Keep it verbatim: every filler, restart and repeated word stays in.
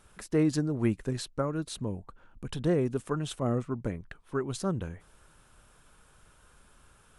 Six days in the week they spouted smoke, but today the furnace fires were banked, for it was Sunday.